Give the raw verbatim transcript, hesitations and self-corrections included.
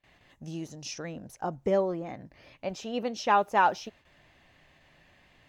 views and streams, a billion. And she even shouts out, she